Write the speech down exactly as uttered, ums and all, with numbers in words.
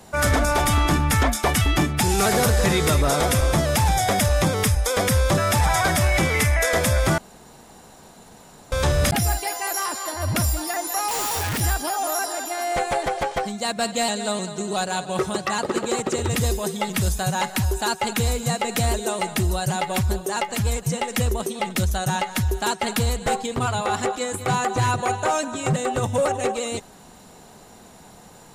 नजर फेरी बाबा जब गेलो दुआरा बहुत रात गे चल जे बही दोसरा साथ गे जब गेलो दुआरा बहुत रात गे चल जे बही दोसरा साथ गे देखी मरवा के साजा बटो गिरलो हो गे